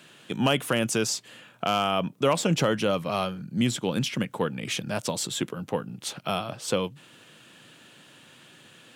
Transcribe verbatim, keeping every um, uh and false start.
Mike Francis. Um, they're also in charge of uh, musical instrument coordination. That's also super important. Uh, so